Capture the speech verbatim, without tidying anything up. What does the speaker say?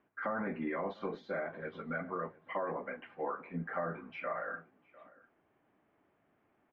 Carnegie also sat as a Member of Parliament for Kincardineshire.